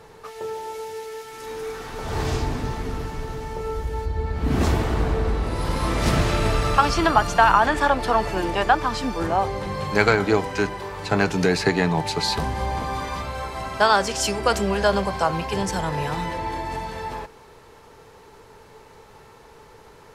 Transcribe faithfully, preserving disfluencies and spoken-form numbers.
당신은 마치 날 아는 사람처럼 구는데 난 당신 몰라. 내가 여기 없듯 자네도 내 세계에는 없었어. 난 아직 지구가 둥글다는 것도 안 믿기는 사람이야.